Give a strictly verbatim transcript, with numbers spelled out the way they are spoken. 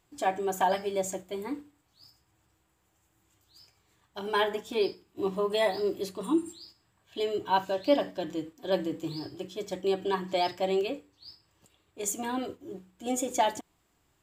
चाट मसाला भी ले सकते हैं। अब हमारा देखिए हो गया, इसको हम फ्लेम ऑफ करके रख कर दे रख देते हैं। देखिए चटनी अपना हम तैयार करेंगे। इसमें हम तीन से चार